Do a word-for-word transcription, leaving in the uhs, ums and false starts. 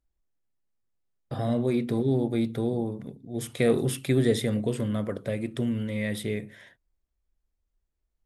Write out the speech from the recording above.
हाँ वही तो, वही तो। उसके उसकी वजह से हमको सुनना पड़ता है कि तुमने ऐसे।